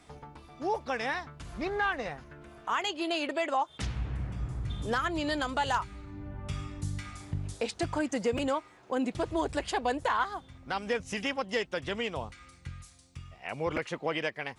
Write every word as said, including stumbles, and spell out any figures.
ಹೂ ಕಣೆ, ನಿನ್ನಾಣೆ. ಆಣೆ ಗೀಣೆ ಇಡ್ಬೇಡ್ವೋ, ನಾನ್ ನಿನ್ನ ನಂಬಲ್ಲ. ಎಷ್ಟಕ್ಕೋಯ್ತು ಜಮೀನು? ಒಂದ್ ಇಪ್ಪತ್ ಮೂವತ್ ಲಕ್ಷ ಬಂತಾ? ನಮ್ದೇನ್ ಸಿಟಿ ಮಧ್ಯೆ ಇತ್ತ ಜಮೀನು? ಮೂರ್ ಲಕ್ಷಕ್ಕೆ ಹೋಗಿದೆ ಕಣೆ.